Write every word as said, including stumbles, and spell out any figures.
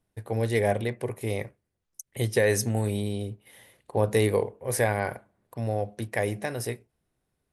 de cómo llegarle porque ella es muy, como te digo, o sea, como picadita, no sé,